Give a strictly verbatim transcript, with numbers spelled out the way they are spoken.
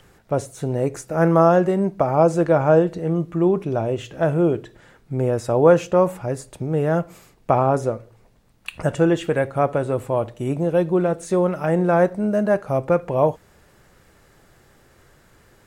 was zunächst einmal den Basegehalt im Blut leicht erhöht. Mehr Sauerstoff heißt mehr Base. Natürlich wird der Körper sofort Gegenregulation einleiten, denn der Körper braucht